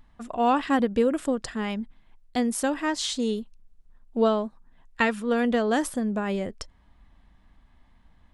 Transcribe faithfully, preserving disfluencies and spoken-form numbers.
We've all had a beautiful time, and so has she. Well, I've learned a lesson by it.